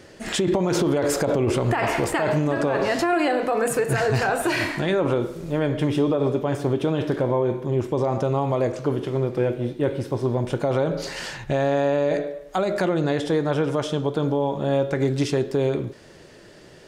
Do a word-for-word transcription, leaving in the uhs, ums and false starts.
Czyli pomysłów jak z kapeluszem. Tak, tak, tak, no dokładnie. To... Czarujemy pomysły cały czas. No i dobrze, nie wiem, czy mi się uda, drodzy Państwo, wyciągnąć te kawały już poza anteną, ale jak tylko wyciągnę, to w jaki sposób Wam przekażę. Eee, ale Karolina, jeszcze jedna rzecz właśnie, bo tym, bo e, tak jak dzisiaj Ty